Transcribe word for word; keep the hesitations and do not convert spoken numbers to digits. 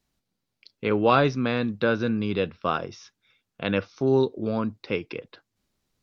A wise man doesn't need advice, and a fool won't take it.